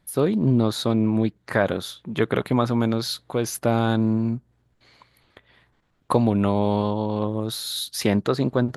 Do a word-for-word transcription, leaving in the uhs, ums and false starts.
Soy, no son muy caros. Yo creo que más o menos cuestan como unos ciento cincuenta